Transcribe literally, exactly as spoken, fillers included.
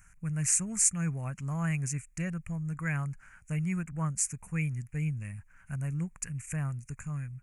When they saw Snow White lying as if dead upon the ground, they knew at once the Queen had been there, and they looked and found the comb.